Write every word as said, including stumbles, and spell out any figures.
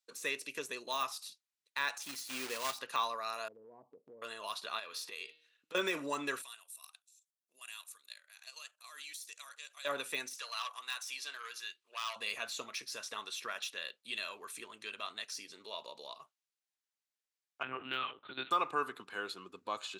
would say it's because they lost at T C U, they lost to Colorado, they lost to Florida, and they lost to Iowa State. But then they won their final five, one out from there. Like, are you st- are are the fans still out on that season, or is it wow they had so much success down the stretch that you know we're feeling good about next season? Blah blah blah. I don't know because it's not a perfect comparison, but the Bucks just